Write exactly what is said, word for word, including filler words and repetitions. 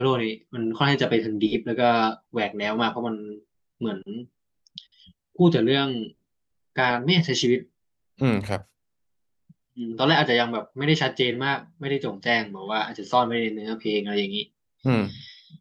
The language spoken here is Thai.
โลนี่มันค่อนข้างจะไปทางดีฟแล้วก็แหวกแนวมากเพราะมันเหมือนพูดแต่เรื่องการไม่อยากใช้ชีวิตอืมครับอืมตอนแรกอาจจะยังแบบไม่ได้ชัดเจนมากไม่ได้โจ่งแจ้งบอกว่าอาจจะซ่อนไว้ในเนื้อเพลงอะไรอย่างนี้อืม